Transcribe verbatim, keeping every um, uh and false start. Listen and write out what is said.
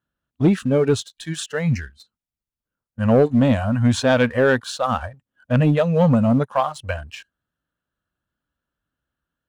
Leif noticed two strangers, an old man who sat at Eric's side and a young woman on the crossbench.